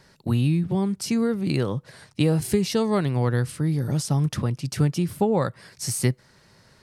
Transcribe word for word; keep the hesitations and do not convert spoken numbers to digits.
we want to reveal the official running order for Eurosong twenty twenty-four. So sit